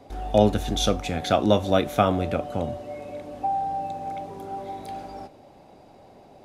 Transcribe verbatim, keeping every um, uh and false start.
all different subjects at love light family dot com.